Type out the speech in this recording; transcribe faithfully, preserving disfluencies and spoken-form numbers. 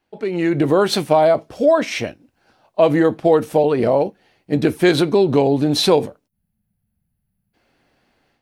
helping you diversify a portion of your portfolio into physical gold and silver.